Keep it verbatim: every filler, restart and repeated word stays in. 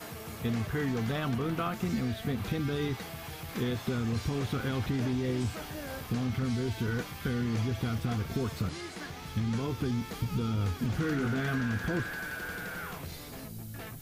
in Imperial Dam boondocking, and we spent ten days at uh, La Posa L T V A long-term visitor area just outside of Quartzsite. And both the, the Imperial Dam and La Posa